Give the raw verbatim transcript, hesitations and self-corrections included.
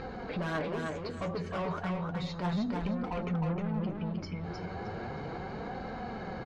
Klar ist, ob es auch einen Bestand im autonomen Gebiet gibt.